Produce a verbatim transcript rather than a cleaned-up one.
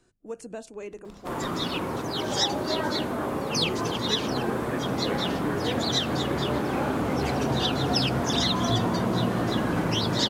What's the best way to comply?